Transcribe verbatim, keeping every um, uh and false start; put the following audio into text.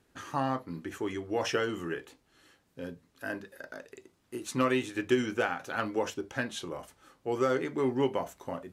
harden before you wash over it, uh, and uh, it's not easy to do that and wash the pencil off, although it will rub off quite